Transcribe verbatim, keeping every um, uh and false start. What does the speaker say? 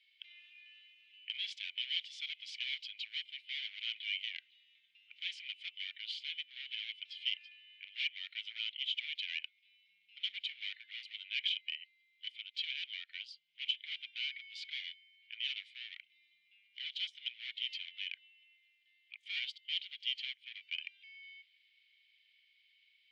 In this step, you'll want to set up the skeleton to roughly follow what I'm doing here. I'm placing the foot markers slightly below the elephant's feet, and white markers around each joint area. The number two marker goes where the neck should be, while for the two head markers, one should go at the back of the skull, and the other forward. I'll adjust them in more detail later. But first, onto the detailed photo pitting.